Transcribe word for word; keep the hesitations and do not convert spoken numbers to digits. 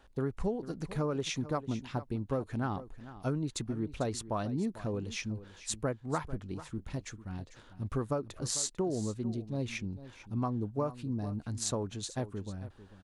The report that the coalition government had been broken up, only to be replaced by a new coalition, spread rapidly through Petrograd and provoked a storm of indignation among the working men and soldiers everywhere.